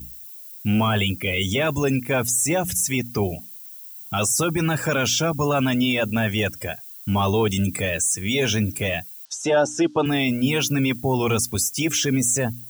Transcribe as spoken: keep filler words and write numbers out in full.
Маленькая яблонька вся в цвету. Особенно хороша была на ней одна ветка, молоденькая, свеженькая, вся осыпанная нежными полураспустившимися,